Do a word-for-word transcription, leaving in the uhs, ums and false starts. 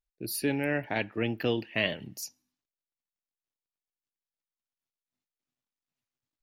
The sinner had wrinkled hands.